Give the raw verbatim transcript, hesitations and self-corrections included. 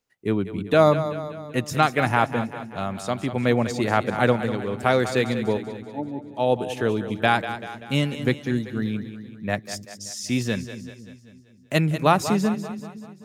It would be dumb. It's not going to happen. Um, some people may want to see it happen. I don't think it will. Tyler Seguin will all but surely be back in Victory Green next season. And last season,